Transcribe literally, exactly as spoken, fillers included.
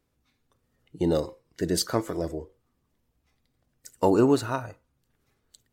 You know, the discomfort level. Oh, it was high.